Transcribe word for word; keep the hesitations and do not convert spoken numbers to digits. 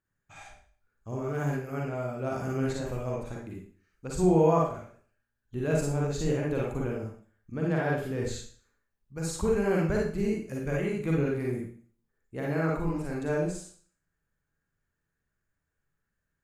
او معناها انه انا لا انا ما شايف الغلط حقي، بس هو واقع للاسف هذا الشيء عندنا كلنا، ما انا عارف ليش، بس كلنا نبدي البعيد قبل القريب. يعني انا اكون مثلا جالس